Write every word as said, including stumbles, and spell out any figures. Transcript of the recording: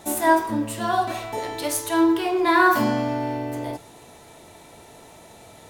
Self-control, you're just drunk enough.